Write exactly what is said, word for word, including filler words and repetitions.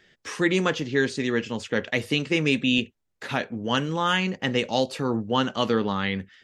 pretty much adheres to the original script. I think they maybe cut one line and they alter one other line